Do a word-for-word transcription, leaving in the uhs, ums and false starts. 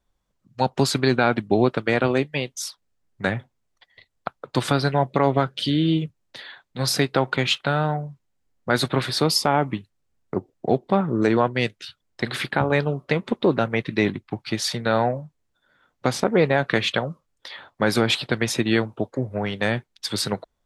Uma possibilidade boa também era ler mentes, né? Tô fazendo uma prova aqui, não sei tal questão, mas o professor sabe. Eu, opa, leio a mente. Tem que ficar lendo o tempo todo a mente dele, porque senão, para saber, né, a questão. Mas eu acho que também seria um pouco ruim, né? Se você não